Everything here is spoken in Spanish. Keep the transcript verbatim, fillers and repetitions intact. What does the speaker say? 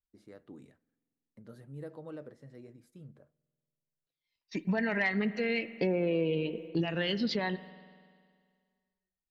felicidad tuya. Entonces mira cómo la presencia ya es distinta. Sí, bueno, realmente eh, las redes sociales